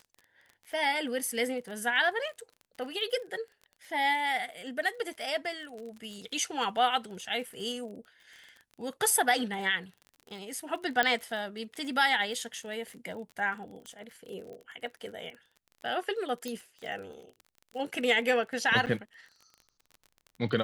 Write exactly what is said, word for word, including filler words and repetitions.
فالورث لازم يتوزع على بناته، طبيعي جدا. فالبنات بتتقابل وبيعيشوا مع بعض ومش عارف ايه و... والقصة باينة يعني يعني اسمه حب البنات، فبيبتدي بقى يعيشك شوية في الجو بتاعهم ومش عارف ايه وحاجات كده يعني. فهو فيلم لطيف يعني، ممكن يعجبك، مش ممكن عارفة. ممكن